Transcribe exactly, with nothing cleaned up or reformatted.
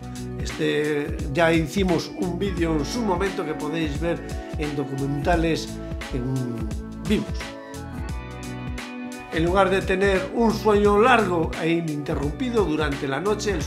Este, ya hicimos un vídeo en su momento que podéis ver en documentales en vivos. En lugar de tener un sueño largo e ininterrumpido durante la noche, el